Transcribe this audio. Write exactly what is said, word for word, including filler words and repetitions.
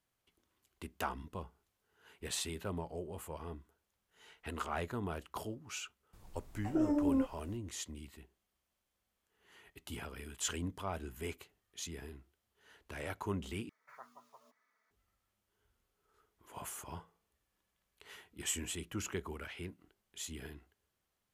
Det damper. Jeg sætter mig over for ham. Han rækker mig et krus og byder på en honningsnitte. De har revet trinbrættet væk, siger han. Der er kun le. Hvorfor? Jeg synes ikke, du skal gå derhen, siger han.